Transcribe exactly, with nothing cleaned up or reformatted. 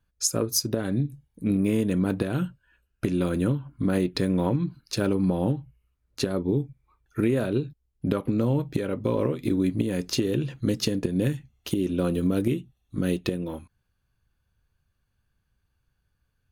South Sudan ngene mada pi lonyo ma ite ngom calo mo, jabu, rial dok nongo pieraboro i wi mia acel me centene ki lonyo magi ma ite ngom.